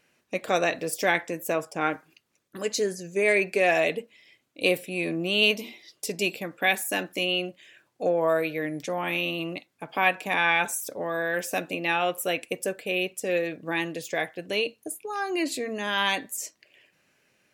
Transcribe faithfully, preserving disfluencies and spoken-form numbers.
I call that distracted self-talk, which is very good if you need to decompress something, or you're enjoying a podcast or something else. Like, it's okay to run distractedly as long as you're not